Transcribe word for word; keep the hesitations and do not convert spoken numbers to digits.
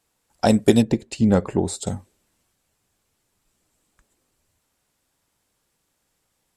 Ein Benediktinerkloster.